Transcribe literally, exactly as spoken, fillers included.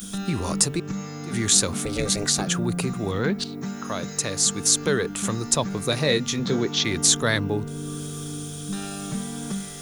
You ought to be of yourself for using such wicked words, cried Tess with spirit from the top of the hedge into which she had scrambled.